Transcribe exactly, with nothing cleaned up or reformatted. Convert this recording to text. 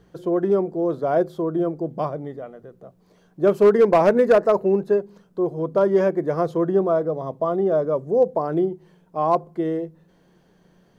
Sodium को, ज़ायद sodium को बाहर नहीं जाने देता। जब सोडियम बाहर नहीं जाता खून से तो होता यह है कि जहाँ सोडियम आएगा वहाँ पानी आएगा, वो पानी आपके